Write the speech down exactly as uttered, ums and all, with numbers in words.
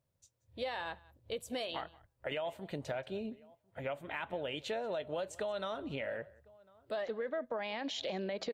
Yeah, it's me. Are, are y'all from Kentucky? Are y'all from Appalachia? Like, what's going on here? But the river branched and they took